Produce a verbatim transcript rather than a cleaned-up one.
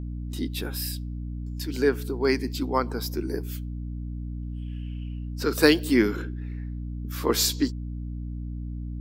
Teach us to live the way that you want us to live. So thank you for speaking.